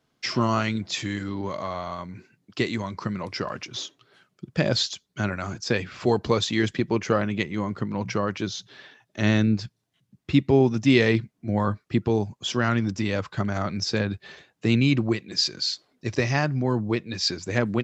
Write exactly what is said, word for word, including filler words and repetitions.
trying to um, get you on criminal charges. For the past, I don't know, I'd say four plus years, people trying to get you on criminal charges. And people, the D A, more people surrounding the D A have come out and said they need witnesses. If they had more witnesses, they had